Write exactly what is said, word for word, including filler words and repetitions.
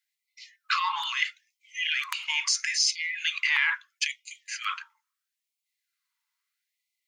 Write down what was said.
Commonly, Yulin heats this using air to cook food.